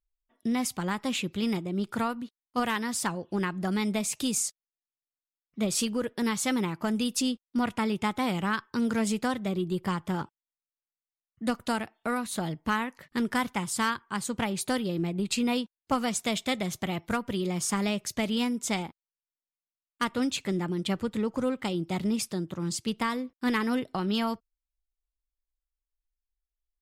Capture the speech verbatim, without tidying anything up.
nespălată și plină de microbi, o rană sau un abdomen deschis. Desigur, în asemenea condiții, mortalitatea era îngrozitor de ridicată. doctor Russell Park, în cartea sa asupra istoriei medicinei, povestește despre propriile sale experiențe. Atunci când am început lucrul ca internist într-un spital, în anul o mie opt